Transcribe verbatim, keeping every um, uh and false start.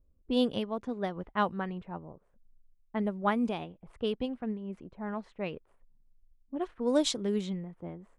being able to live without money troubles, and of one day escaping from these eternal straits. What a foolish illusion this is!